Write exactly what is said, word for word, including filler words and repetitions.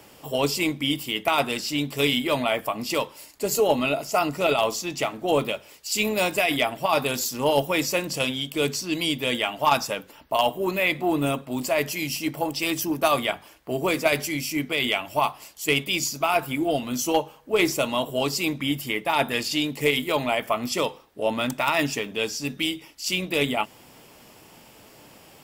活性比铁大的锌可以用来防锈，这是我们上课老师讲过的。锌呢，在氧化的时候会生成一个致密的氧化层，保护内部呢不再继续碰接触到氧，不会再继续被氧化。所以第十八题问我们说，为什么活性比铁大的锌可以用来防锈？我们答案选的是 B， 锌的氧